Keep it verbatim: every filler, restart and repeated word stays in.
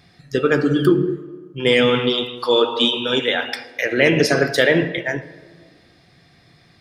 Debekatu ditu neonikotinoideak, erleen desagertzearen erantzule.